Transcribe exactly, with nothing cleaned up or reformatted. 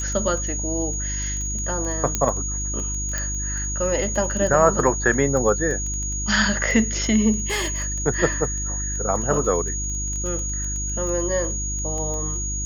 없어가지고 일단은 그러면 일단 그래도 한번 이상할수록 재미있는 거지? 아 그치. 그래 한번 어, 해보자 우리. 응. 그러면은 어